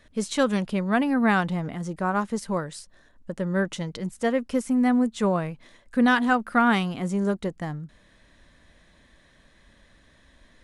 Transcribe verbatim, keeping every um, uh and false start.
His children came running around him as he got off his horse, but the merchant, instead of kissing them with joy, could not help crying as he looked at them.